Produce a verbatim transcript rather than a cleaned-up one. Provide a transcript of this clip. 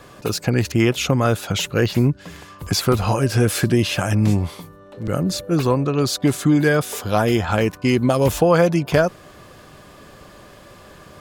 Das kann ich dir jetzt schon mal versprechen. Es wird heute für dich ein ganz besonderes Gefühl der Freiheit geben. Aber vorher die Kerzen.